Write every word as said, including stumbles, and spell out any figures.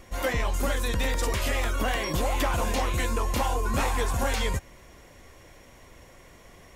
Fam, presidential campaign. Got 'em working the poll, niggas bringing